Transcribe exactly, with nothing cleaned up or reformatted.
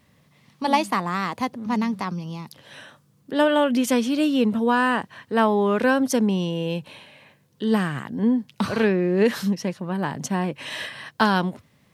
มันไร้สาระถ้ามานั่งจำอย่างเงี้ยเราเราดีใจที่ได้ยินเพราะว่าเราเริ่มจะมีหลานหรือใช้คำว่าหลานใช่